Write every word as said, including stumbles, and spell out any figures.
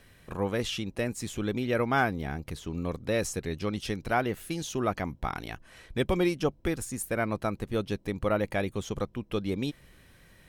Rovesci intensi sull'Emilia-Romagna, anche sul nord-est, regioni centrali e fin sulla Campania. Nel pomeriggio persisteranno tante piogge e temporali a carico soprattutto di Emilia.